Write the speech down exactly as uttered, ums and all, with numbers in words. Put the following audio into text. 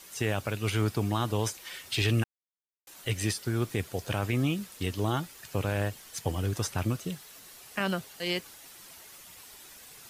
a predĺžujú tú mladosť. Čiže existujú tie potraviny, jedlá, ktoré spomaľujú to starnutie? Áno, je